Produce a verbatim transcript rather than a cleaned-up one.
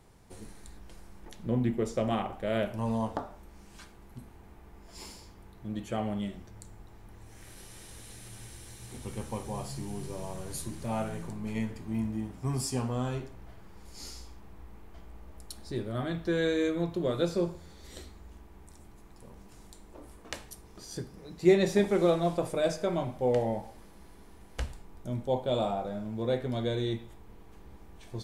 Non di questa marca, eh. No, no. Non diciamo niente. Perché poi qua si usa insultare nei commenti, quindi non sia mai. Sì, veramente molto buono. Adesso se, tiene sempre quella nota fresca, ma un po' è un po' calare. Non vorrei che magari